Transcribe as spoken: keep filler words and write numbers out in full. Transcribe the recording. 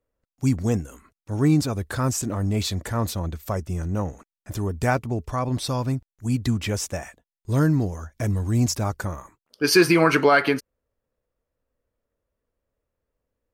We win them. Marines are the constant our nation counts on to fight the unknown. And through adaptable problem solving, we do just that. Learn more at marines dot com. This is the Orange and Black Inside.